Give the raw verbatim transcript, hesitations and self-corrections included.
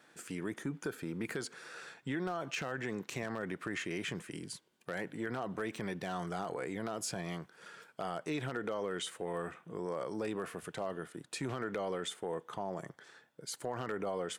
fee, recoup the fee, because you're not charging camera depreciation fees, right? You're not breaking it down that way. You're not saying uh, eight hundred dollars for uh, labor for photography, two hundred dollars for calling, it's four hundred dollars